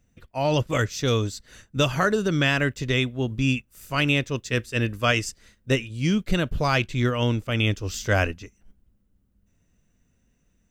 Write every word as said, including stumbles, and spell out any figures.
all of our shows, the heart of the matter today will be financial tips and advice that you can apply to your own financial strategy.